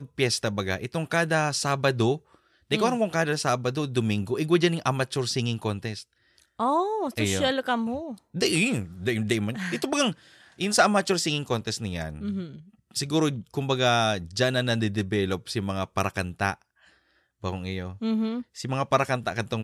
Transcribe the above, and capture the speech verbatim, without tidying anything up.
piyesta baga, itong kada Sabado, di ko mm. alam kung kada Sabado, Domingo, igwa dyan yung amateur singing contest. Oh, social ka mo. Di, di, di man. Ito bagang, yun sa amateur singing contest niyan, mm-hmm. siguro, kumbaga, dyan na nade-develop si mga parakanta. Bakong iyo. Mm-hmm. Si mga parakanta kantong